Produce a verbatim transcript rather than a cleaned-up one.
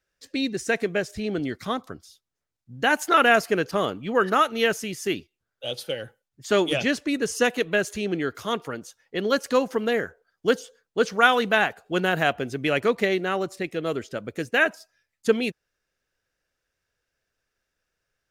be the second best team in your conference. That's not asking a ton. You are not in the S E C. That's fair. So yeah. just be the second best team in your conference, and let's go from there. Let's let's rally back when that happens and be like, okay, now let's take another step, because that's, to me,